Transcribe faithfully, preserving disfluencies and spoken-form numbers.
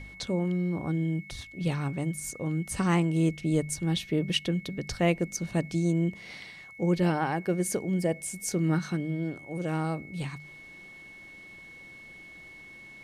Und ja, wenn es um Zahlen geht, wie jetzt zum Beispiel bestimmte Beträge zu verdienen oder gewisse Umsätze zu machen oder ja,